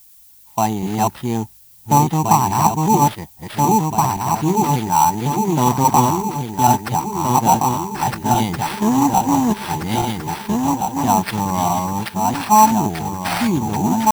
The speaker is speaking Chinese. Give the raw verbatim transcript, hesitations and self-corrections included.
欢迎收听豆豆爸讲故事。豆豆爸讲故事啊，豆豆爸要讲一个很认真的故事，叫做《汤姆去农场》。